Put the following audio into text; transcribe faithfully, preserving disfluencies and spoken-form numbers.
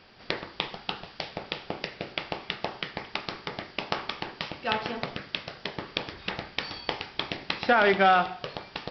表情。下一个。